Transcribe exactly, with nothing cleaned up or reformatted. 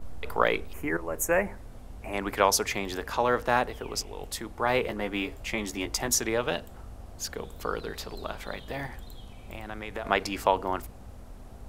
like right here, let's say. And we could also change the color of that if it was a little too bright, and maybe change the intensity of it. Let's go further to the left right there. And I made that my default going